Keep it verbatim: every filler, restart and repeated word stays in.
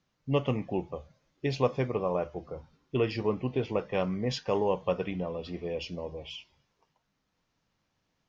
No te'n culpa, és la febre de l'època, i la joventut és la que amb més calor apadrina les idees noves.